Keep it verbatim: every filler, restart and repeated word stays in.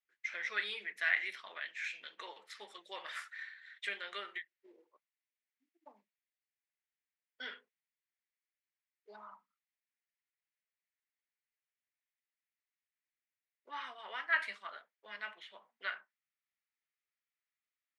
传说英语在立陶宛就是能够凑合过嘛，就是能够。嗯，哇哇哇哇，那挺好的，哇，那不错，那